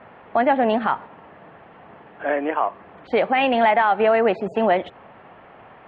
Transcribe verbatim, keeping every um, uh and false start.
王教授您好。哎，你好。是，欢迎您来到 V O A 卫视新闻。